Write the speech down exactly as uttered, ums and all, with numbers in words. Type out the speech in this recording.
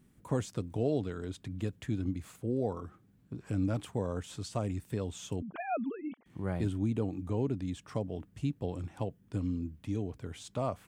Of course, the goal there is to get to them before, and that's where our society fails so badly, right. is we don't go to these troubled people and help them deal with their stuff.